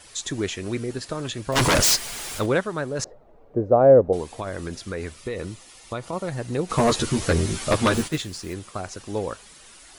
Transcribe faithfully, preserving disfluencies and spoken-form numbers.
tuition, we made astonishing progress, and whatever my less desirable requirements may have been, my father had no cause to complain of my deficiency in classic lore.